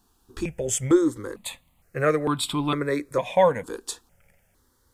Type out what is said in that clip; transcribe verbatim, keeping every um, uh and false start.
people's movement. In other words, to eliminate the heart of it.